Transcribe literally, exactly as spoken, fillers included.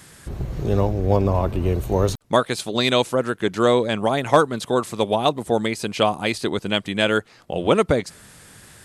you know, won the hockey game for us. Marcus Foligno, Frederick Gaudreau, and Ryan Hartman scored for the Wild before Mason Shaw iced it with an empty netter, while Winnipeg's